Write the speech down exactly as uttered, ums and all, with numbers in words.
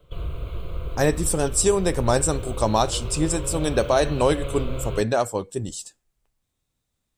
Eine Differenzierung der gemeinsamen programmatischen Zielsetzungen der beiden neu gegründeten Verbände erfolgte nicht.